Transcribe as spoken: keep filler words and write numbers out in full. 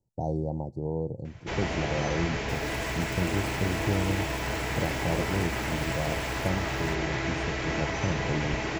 la vida mayor, pues la vida adulta. Entonces es bueno tratar de equilibrar tanto y soportar tanto.